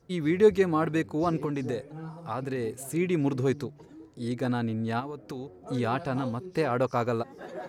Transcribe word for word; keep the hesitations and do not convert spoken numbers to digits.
ಈ video game ಆಡ್ಬೇಕು ಅನ್ಕೊಂಡಿದ್ದೆ, ಆದ್ರೆ ಸಿಡಿ ಮುರ್ದ್ಹೋಯ್ತು. ಈಗ ನಾನ್ ಇನ್ಯಾವತ್ತೂ ಈ ಆಟನ ಮತ್ತೆ ಆಡೋಕಾಗಲ್ಲ.